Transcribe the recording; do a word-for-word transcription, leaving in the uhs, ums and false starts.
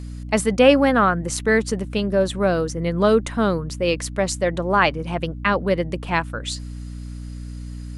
As the day went on, the spirits of the Fingos rose, and in low tones they expressed their delight at having outwitted the Kaffirs.